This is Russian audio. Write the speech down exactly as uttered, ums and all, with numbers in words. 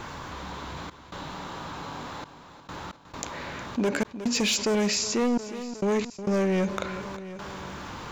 Докажите, что растение живой человек.